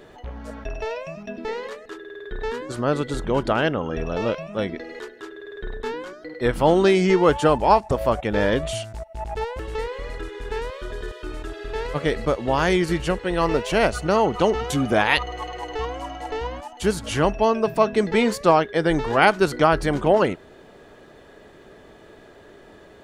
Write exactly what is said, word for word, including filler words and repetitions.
Just might as well just go diagonally. Like, look, like, if only he would jump off the fucking edge. Okay, but why is he jumping on the chest? No, don't do that. Just jump on the fucking beanstalk and then grab this goddamn coin.